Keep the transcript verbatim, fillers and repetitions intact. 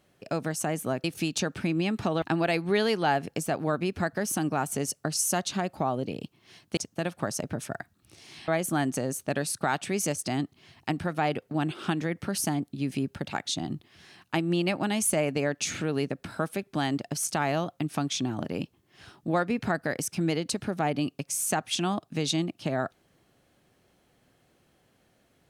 oversized look. They feature premium polar. And what I really love is that Warby Parker sunglasses are such high quality that, of course, I prefer. Polarized lenses that are scratch resistant and provide one hundred percent U V protection. I mean it when I say they are truly the perfect blend of style and functionality. Warby Parker is committed to providing exceptional vision care.